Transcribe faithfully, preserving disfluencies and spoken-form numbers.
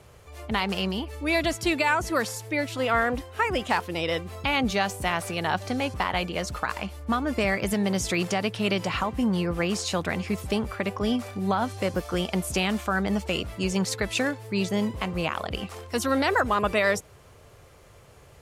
And I'm Amy. We are just two gals who are spiritually armed, highly caffeinated, and just sassy enough to make bad ideas cry. Mama Bear is a ministry dedicated to helping you raise children who think critically, love biblically, and stand firm in the faith using scripture, reason, and reality. Because remember, Mama Bears,